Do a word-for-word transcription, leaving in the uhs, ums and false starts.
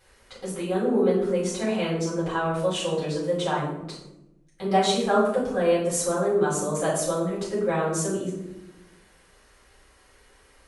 as the young woman placed her hands on the powerful shoulders of the giant, and as she felt the play of the swelling muscles that swung her to the ground so easily,